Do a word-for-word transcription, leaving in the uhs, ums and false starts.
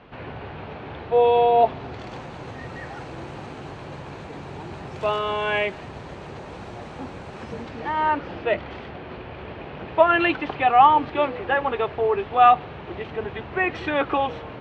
four, five, and six. And finally, just get our arms going, because they want to go forward as well. We're just going to do big circles